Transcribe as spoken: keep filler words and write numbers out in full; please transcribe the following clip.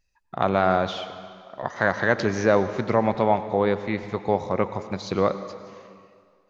على ش... ح- حاجات لذيذة أوي، في دراما طبعا قوية، في في قوة خارقة في نفس الوقت.